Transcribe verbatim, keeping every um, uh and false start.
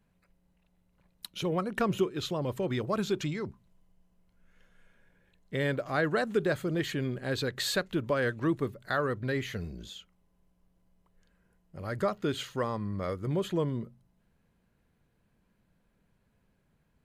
So when it comes to Islamophobia, what is it to you? And I read the definition as accepted by a group of Arab nations. And I got this from uh, the Muslim